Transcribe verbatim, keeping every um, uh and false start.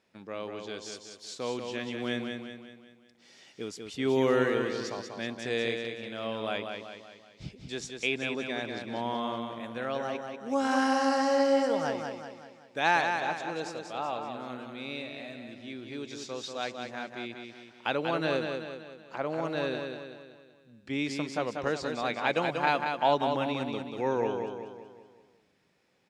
bro, was just so genuine. It was pure, it was just authentic, you know, like, just Aiden looking at his mom, and they're all like, what? Like, that, that's what it's about, you know what I mean? And he, he was just so psyched and happy. I don't want to, I don't want to be some type of person, like, I don't have all the money in the world